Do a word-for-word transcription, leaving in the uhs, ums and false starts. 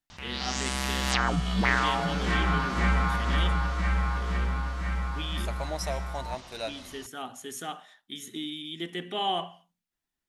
Et avec euh, euh, oui, ça commence à reprendre un peu la vie. Oui, c'est ça, c'est ça. Il n'était pas,